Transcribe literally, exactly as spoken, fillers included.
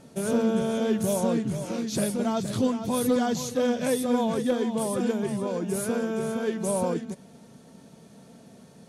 ای وای شمرت خون پر گشته ای وای ای وای ای وای ای وای